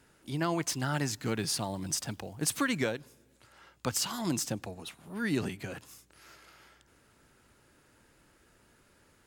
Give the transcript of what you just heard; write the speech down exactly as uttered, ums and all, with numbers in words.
you know, it's not as good as Solomon's temple. It's pretty good, but Solomon's temple was really good.